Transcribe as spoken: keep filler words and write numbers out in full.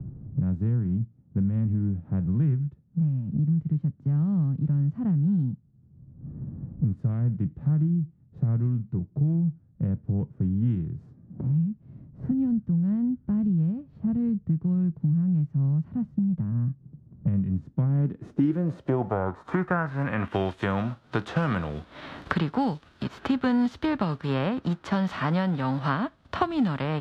Now Zeri, the man who had lived 네, 이름 들으셨죠? 이런 사람이 inside the Pari Sarul Toko airport for years. 네, 수년 동안 파리의 샤를 드골 공항에서 살았습니다. And inspired Steven Spielberg's two thousand four film The Terminal. 그리고 스티븐 스필버그의 이천사 년 영화 터미널에